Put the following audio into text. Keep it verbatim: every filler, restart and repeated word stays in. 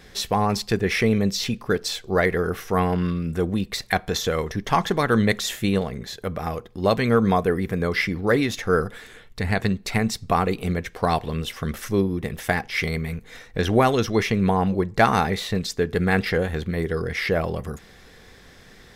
responds to the Shame and Secrets writer from the week's episode, who talks about her mixed feelings about loving her mother even though she raised her to have intense body image problems from food and fat shaming, as well as wishing mom would die since the dementia has made her a shell of her.